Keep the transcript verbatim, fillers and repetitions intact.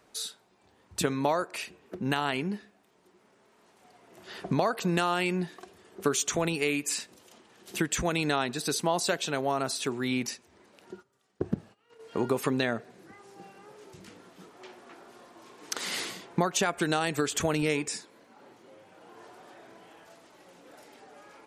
to Mark nine. Mark nine, verse twenty-eight through twenty-nine. Just a small section I want us to read. We'll go from there. Mark chapter nine, verse twenty-eight.